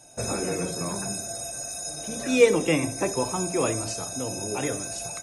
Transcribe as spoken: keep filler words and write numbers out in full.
ピーピーエー の件、結構反響ありました。どうもありがとうございました。